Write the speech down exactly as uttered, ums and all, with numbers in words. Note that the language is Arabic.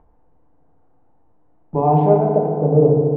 ما هو عشان انت في القاهرة.